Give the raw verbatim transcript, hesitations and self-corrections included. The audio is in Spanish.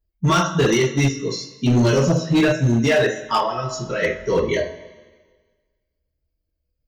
Más de diez discos y numerosas giras mundiales avalan su trayectoria.